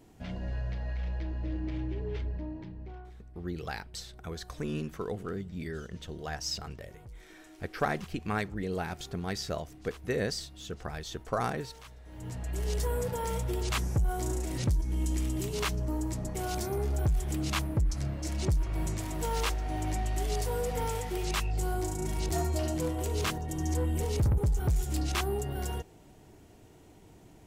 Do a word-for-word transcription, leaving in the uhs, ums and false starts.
Relapse. I was clean for over a year until last Sunday. I tried to keep my relapse to myself, but this, surprise, surprise,